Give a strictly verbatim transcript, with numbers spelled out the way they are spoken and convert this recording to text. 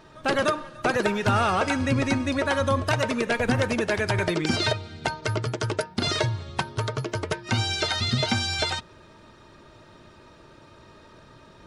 తగదం తగదిమి దా దిందిమి దిందిమి తగదం తగదిమి తగ తగదిమి తగ తగదిమి.